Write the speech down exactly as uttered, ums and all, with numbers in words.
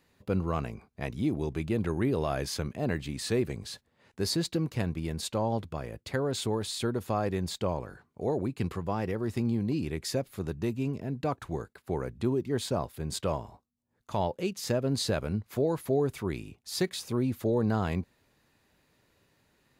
up and running, and you will begin to realize some energy savings. The system can be installed by a TerraSource certified installer, or we can provide everything you need except for the digging and ductwork for a do-it-yourself install. Call eight seven seven, four four three, six three four nine